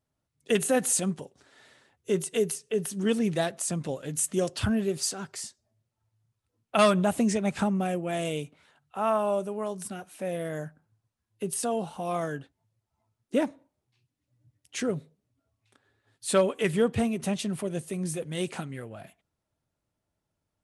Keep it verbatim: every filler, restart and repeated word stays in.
It's that simple. It's it's it's really that simple. It's the alternative sucks. Oh, nothing's gonna come my way. Oh, the world's not fair. It's so hard. Yeah, true. So if you're paying attention for the things that may come your way,